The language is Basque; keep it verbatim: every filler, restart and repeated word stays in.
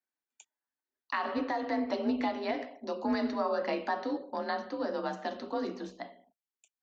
Argitalpen teknikariek dokumentu hauek aipatu, onartu edo baztertuko dituzte.